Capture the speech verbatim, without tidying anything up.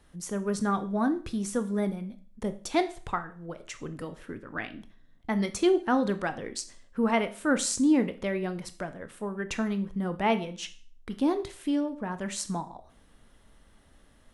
there was not one piece of linen, the tenth part of which would go through the ring. And the two elder brothers, who had at first sneered at their youngest brother for returning with no baggage, began to feel rather small.